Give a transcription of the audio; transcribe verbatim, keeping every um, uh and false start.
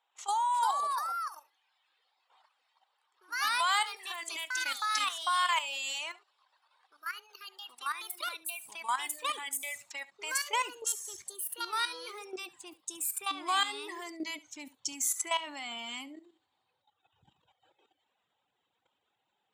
four, one hundred fifty-five, one hundred fifty-six, one hundred fifty-seven,